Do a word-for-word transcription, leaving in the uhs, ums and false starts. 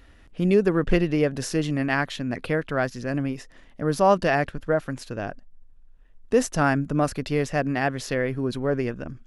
He knew the rapidity of decision and action that characterized his enemies, and resolved to act with reference to that. This time, the musketeers had an adversary who was worthy of them.